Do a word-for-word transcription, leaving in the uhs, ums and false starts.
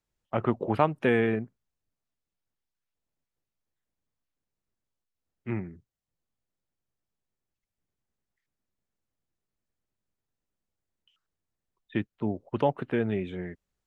아, 그 고삼 때, 음, 이제 또 고등학교 때는 이제